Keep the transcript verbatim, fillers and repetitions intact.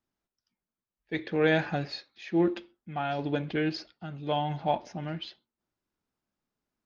Victoria has short, mild winters and long hot summers.